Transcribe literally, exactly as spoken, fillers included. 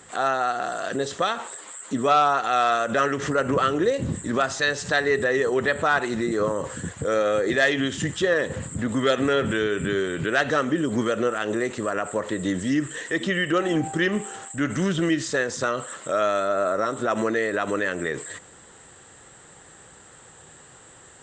euh, n'est-ce pas, il va euh, dans le Fuladu anglais, il va s'installer d'ailleurs. Au départ, il, est, euh, il a eu le soutien du gouverneur de, de, de la Gambie, le gouverneur anglais qui va l'apporter des vivres et qui lui donne une prime de douze mille cinq cents euh, rentes, la monnaie, la monnaie anglaise.